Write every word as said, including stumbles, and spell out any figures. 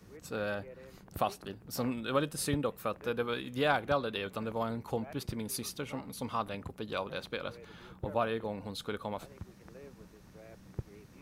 fast vid. Som, det var lite synd dock för att det var, jag ägde aldrig det, utan det var en kompis till min syster som, som hade en kopia av det spelet. Och varje gång hon skulle komma